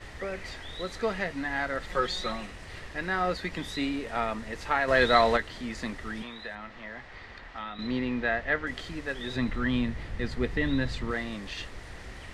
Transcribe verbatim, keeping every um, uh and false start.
But let's go ahead and add our first zone. And now, as we can see, um, it's highlighted all our keys in green down here, um, meaning that every key that is in green is within this range.